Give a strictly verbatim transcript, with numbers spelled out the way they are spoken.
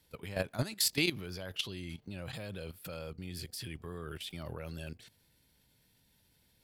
that we had. I think Steve was actually, you know, head of uh, Music City Brewers, you know, around then.